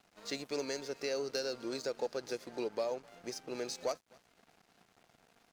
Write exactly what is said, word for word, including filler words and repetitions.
chegue pelo menos até a rodada dois da Copa Desafio Global, vença pelo menos quatro